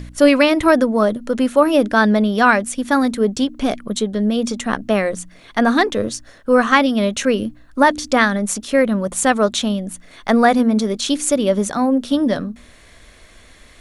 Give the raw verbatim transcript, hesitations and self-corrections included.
So he ran toward the wood, but before he had gone many yards, he fell into a deep pit which had been made to trap bears, and the hunters, who were hiding in a tree, leapt down and secured him with several chains, and led him into the chief city of his own kingdom.